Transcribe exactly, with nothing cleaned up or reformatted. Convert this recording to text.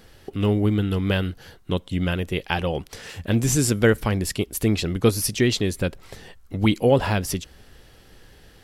no women, no men, not humanity at all. And this is a very fine distinction, because the situation is that we all have situations